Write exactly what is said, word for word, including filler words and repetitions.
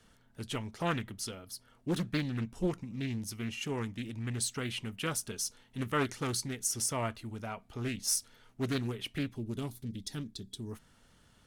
As John Kleinig observes, would have been an important means of ensuring the administration of justice in a very close-knit society without police, within which people would often be tempted to...